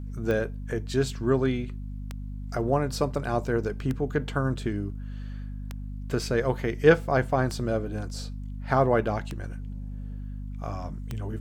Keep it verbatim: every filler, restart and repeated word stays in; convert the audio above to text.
that it just really, I wanted something out there that people could turn to to say, okay, if I find some evidence, how do I document it? Um, you know, we've